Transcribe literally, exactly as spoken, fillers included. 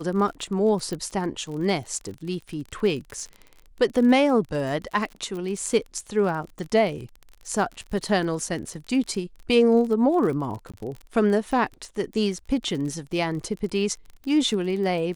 a much more substantial nest of leafy twigs, but the male bird actually sits throughout the day, such paternal sense of duty being all the more remarkable from the fact that these pigeons of the Antipodes usually lay